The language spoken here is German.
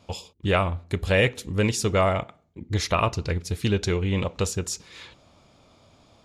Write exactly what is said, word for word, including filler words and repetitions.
auch ja geprägt, wenn nicht sogar gestartet. Da gibt es ja viele Theorien, ob das jetzt